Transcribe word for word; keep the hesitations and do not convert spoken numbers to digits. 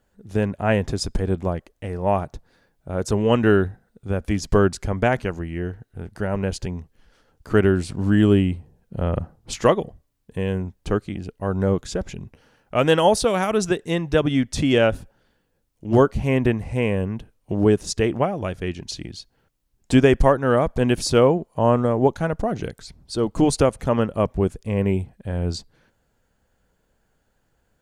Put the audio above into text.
than I anticipated, like a lot. Uh, it's a wonder that these birds come back every year. Uh, ground nesting critters really uh, struggle, and turkeys are no exception. And then also, how does the N W T F work hand in hand with state wildlife agencies? Do they partner up, and if so, on uh, what kind of projects? So cool stuff coming up with Annie as